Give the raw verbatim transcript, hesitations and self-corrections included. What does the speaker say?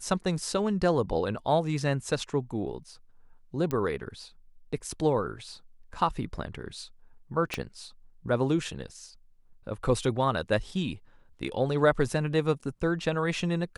something so indelible in all these ancestral Goulds: liberators, explorers, coffee planters, merchants, revolutionists of Costaguana, that he, the only representative of the third generation in a